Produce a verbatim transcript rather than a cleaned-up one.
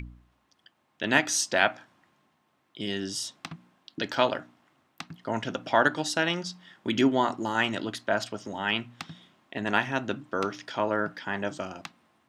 The next step is the color. Going to the particle settings, we do want line. It looks best with line. And then I had the birth color kind of a